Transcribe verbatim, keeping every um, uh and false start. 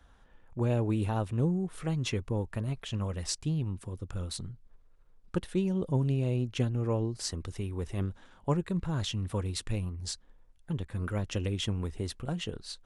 where we have no friendship or connection or esteem for the person, but feel only a general sympathy with him, or a compassion for his pains, and a congratulation with his pleasures,